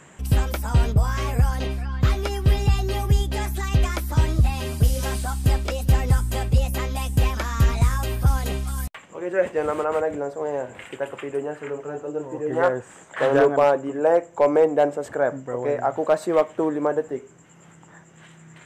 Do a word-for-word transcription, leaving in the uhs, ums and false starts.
Some sound boy run, and we will end your week just like a Sunday. We rush up the place, turn up the bass, and make them all have fun. Oke coy, jangan lama-lama lagi, langsung ya kita ke videonya. Sebelum kalian tonton videonya, okay, jangan, jangan lupa di like, komen, dan subscribe. Oke, okay, aku kasih waktu lima detik.